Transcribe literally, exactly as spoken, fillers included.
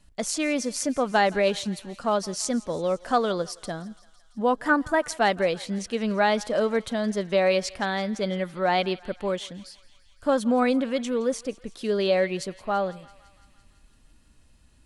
A series of simple vibrations will cause a simple or colorless tone, while complex vibrations, giving rise to overtones of various kinds and in a variety of proportions, cause more individualistic peculiarities of quality.